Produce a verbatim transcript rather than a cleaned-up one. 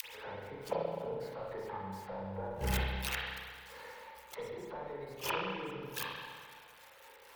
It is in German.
Es ist eine nicht